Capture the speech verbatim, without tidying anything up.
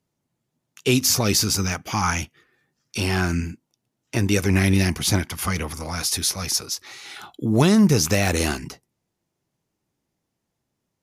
eight slices of that pie and and the other ninety-nine percent have to fight over the last two slices. When does that end?